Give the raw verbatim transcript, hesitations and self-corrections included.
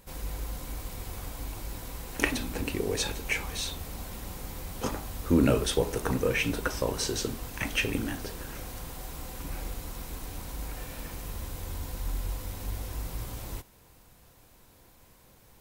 I don't think he always had a choice. Who knows what the conversion to Catholicism actually meant?